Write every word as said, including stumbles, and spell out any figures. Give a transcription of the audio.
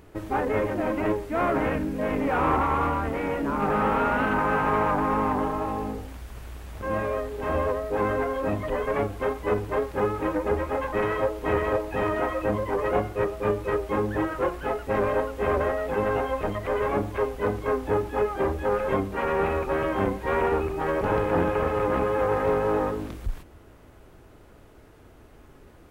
I think that it's your Indian house.